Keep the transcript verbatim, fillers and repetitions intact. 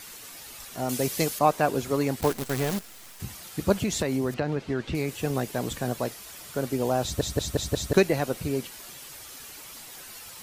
Um, they think, thought that was really important for him. What did you say? You were done with your T H M? Like that was kind of like going to be the last. This, this, this, this. Good to have a P H D.